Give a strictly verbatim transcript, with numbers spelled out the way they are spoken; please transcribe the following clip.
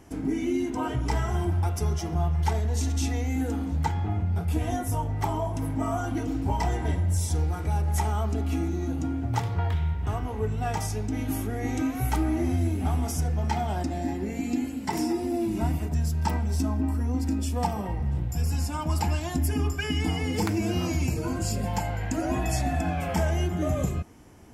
We want you. I told you my plan is to chill. I cancel all my appointments, so I got time to kill. I'ma relax and be free, free. I'ma set my mind at ease. Life at this point is on cruise control. This is how it's planned to be. Gucci, Gucci, baby.